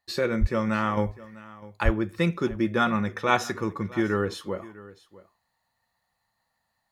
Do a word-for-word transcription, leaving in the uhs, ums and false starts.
said until now, I would think could be done on a classical computer as well.